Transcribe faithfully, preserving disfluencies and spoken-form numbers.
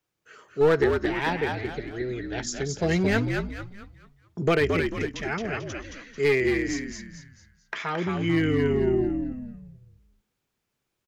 or they're bad and they can really invest in playing him. But I think the challenge is how do you